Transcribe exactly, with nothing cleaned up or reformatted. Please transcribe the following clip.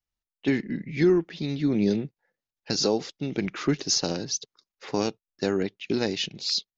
The European Union has often been criticized for their regulations.